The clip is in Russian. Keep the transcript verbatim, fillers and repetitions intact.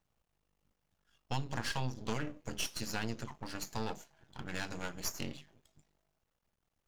Он прошел вдоль почти занятых уже столов, оглядывая гостей.